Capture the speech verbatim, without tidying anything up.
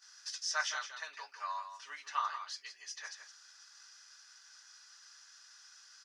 Sashant Tendulkar three times in his test.